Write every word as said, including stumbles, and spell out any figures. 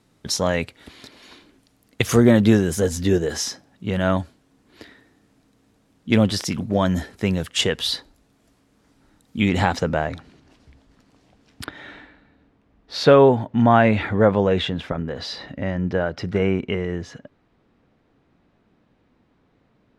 It's like, if we're going to do this, let's do this, you know? You don't just eat one thing of chips. You eat half the bag. So, my revelations from this, and uh, today is